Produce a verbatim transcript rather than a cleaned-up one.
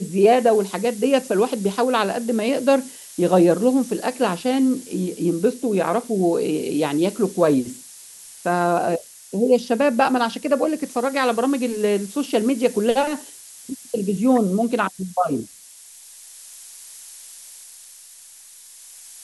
الزيادة والحاجات ديّة، فالواحد بيحاول على قد ما يقدر يغيّر لهم في الأكل عشان ي ينبسطوا ويعرفوا آآ يعني ياكلوا كويس. ف هي الشباب بقى ما أنا عشان كده باقول لِك اتفرّجي على برامج ال السوشيال ميديا كلّها التلفزيون ممكن على الموبايل.